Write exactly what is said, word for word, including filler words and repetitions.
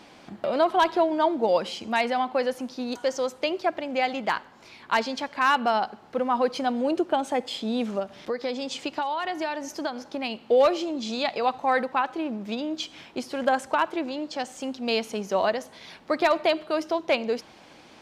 Eu não vou falar que eu não goste, mas é uma coisa assim que as pessoas têm que aprender a lidar. A gente acaba por uma rotina muito cansativa, porque a gente fica horas e horas estudando, que nem hoje em dia eu acordo quatro e vinte, estudo das quatro e vinte às cinco e meia, seis horas, porque é o tempo que eu estou tendo.